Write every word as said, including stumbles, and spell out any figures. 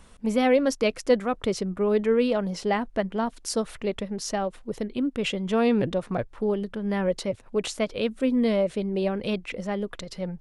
Miserrimus Dexter dropped his embroidery on his lap and laughed softly to himself with an impish enjoyment of my poor little narrative, which set every nerve in me on edge as I looked at him.